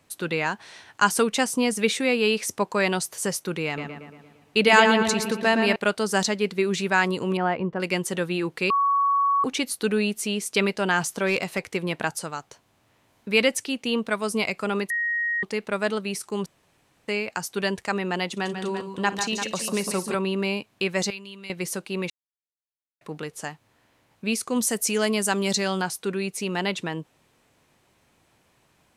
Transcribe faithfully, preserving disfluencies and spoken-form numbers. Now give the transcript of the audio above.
studia a současně zvyšuje jejich spokojenost se studiem. Ideálním přístupem je proto zařadit využívání umělé inteligence do výuky, učit studující s těmito nástroji efektivně pracovat. Vědecký tým provozně ekonomické provedl výzkum a studentkami managementu napříč osmi soukromými i veřejnými vysokými školami v republice. Výzkum se cíleně zaměřil na studující management